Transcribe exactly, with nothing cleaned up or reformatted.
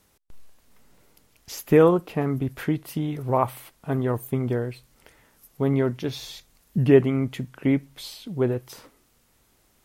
Still can be pretty rough on your fingers when you're just getting to grips with it.